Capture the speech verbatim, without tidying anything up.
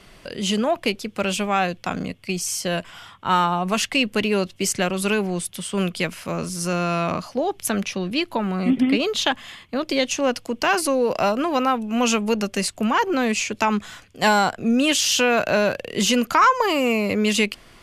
жінок, які переживають там якийсь а, важкий період після розриву стосунків з хлопцем, чоловіком і mm-hmm. таке інше. І от я чула таку тезу, ну вона може видатись кумедною, що там а, між а, жінками, між якими